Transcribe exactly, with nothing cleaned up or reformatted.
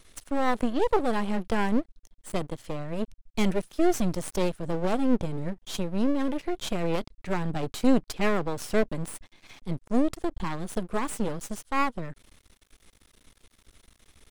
for all the evil that I have done," said the fairy, and refusing to stay for the wedding dinner, she remounted her chariot, drawn by two terrible serpents, and flew to the palace of Graciosa's father.